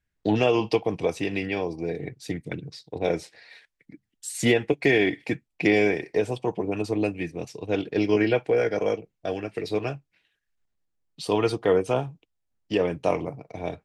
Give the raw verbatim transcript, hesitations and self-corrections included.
Un adulto contra cien niños de cinco años. O sea, es siento que que que esas proporciones son las mismas. O sea, el el gorila puede agarrar a una persona sobre su cabeza y aventarla. Ajá.